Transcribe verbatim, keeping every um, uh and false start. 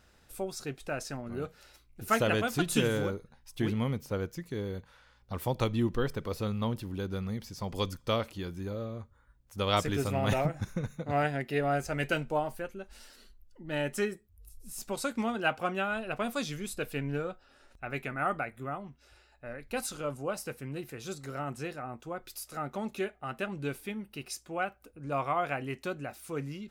fausse réputation-là. Ouais. Fait que la première fois que tu le vois... Excuse-moi, oui? mais tu savais-tu que, dans le fond, Toby Hooper, c'était pas ça le nom qu'il voulait donner, puis c'est son producteur qui a dit « Ah, tu devrais appeler ça de même. » Ouais, ok, ouais, ça m'étonne pas, en fait, là. Mais, tu sais, c'est pour ça que moi, la première, la première fois que j'ai vu ce film-là, avec un meilleur background, euh, quand tu revois ce film-là, il fait juste grandir en toi, puis tu te rends compte qu'en termes de film qui exploite l'horreur à l'état de la folie,